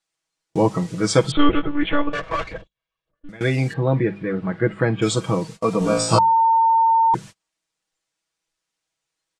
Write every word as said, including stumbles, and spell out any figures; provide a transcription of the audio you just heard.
Welcome to this episode of the We Travel There podcast. I'm in Medellin, Colombia today with my good friend Joseph Hogue of the Let's Talk.